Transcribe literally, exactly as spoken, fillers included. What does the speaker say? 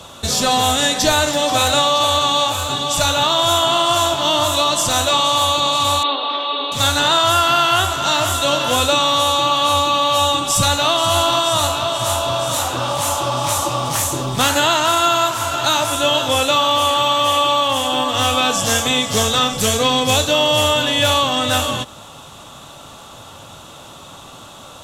شاه کرم و بلا سلام آقا سلام، منم عبد و غلام سلام، منم عبد و غلام، عوض نمی کنم تو رو با دنیا.